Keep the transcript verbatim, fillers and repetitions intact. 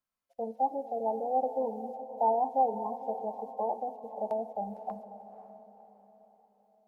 En territorio de Verdún, cada reino se preocupó de su propia defensa.